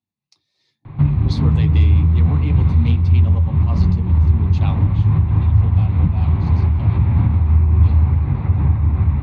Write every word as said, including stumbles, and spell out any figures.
sort of like they, they weren't able to maintain a level of positivity through a challenge. And you feel bad about that.